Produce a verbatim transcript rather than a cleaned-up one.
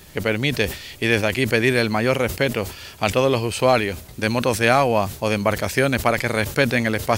que permite, y desde aquí pedir el mayor respeto a todos los usuarios de motos de agua o de embarcaciones para que respeten el espacio